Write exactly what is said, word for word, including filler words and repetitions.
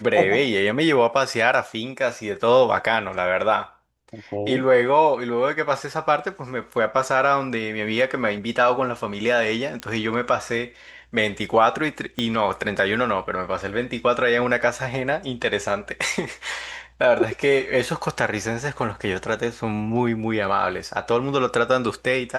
breve y ella me llevó a pasear a fincas y de todo bacano, la verdad. Y Ok. luego, y luego de que pasé esa parte, pues me fue a pasar a donde mi amiga que me ha invitado con la familia de ella. Entonces yo me pasé veinticuatro y, tr- y no, treinta y uno no, pero me pasé el veinticuatro allá en una casa ajena, interesante. La verdad es que esos costarricenses con los que yo traté son muy, muy amables. A todo el mundo lo tratan de usted y tal.